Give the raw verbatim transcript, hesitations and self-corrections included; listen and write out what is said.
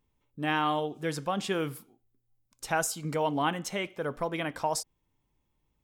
Now, there's a bunch of tests you can go online and take that are probably going to cost